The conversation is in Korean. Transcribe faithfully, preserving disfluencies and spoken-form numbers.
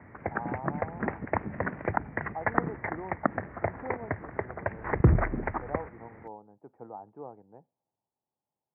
아직은 그런 근처에만 있는 데라고 이런 거는 좀 별로 안 좋아하겠네.